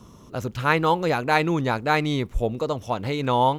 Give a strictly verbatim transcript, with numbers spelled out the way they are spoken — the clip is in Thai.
แต่สุดท้ายน้องก็อยากได้นู่นอยากได้นี่ผมก็ต้องผ่อนให้น้อง